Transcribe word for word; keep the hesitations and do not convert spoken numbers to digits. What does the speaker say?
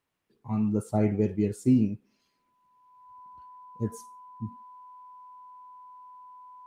on the side where we are seeing it's